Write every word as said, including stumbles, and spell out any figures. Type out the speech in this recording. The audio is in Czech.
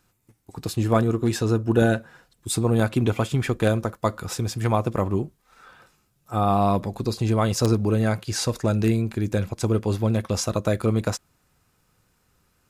pokud to snižování úrokových sazeb bude způsobeno nějakým deflačním šokem, tak pak si myslím, že máte pravdu. A pokud to snižování sazeb bude nějaký soft landing, kdy ta inflace bude pozvolně klesat a ta ekonomika